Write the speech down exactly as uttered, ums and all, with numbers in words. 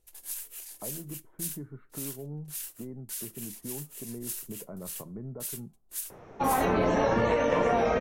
Einige psychische Störungen gehen definitionsgemäß mit einer verminderten